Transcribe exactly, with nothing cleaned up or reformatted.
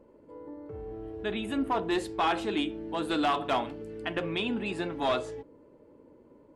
The reason for this partially was the lockdown, and the main reason was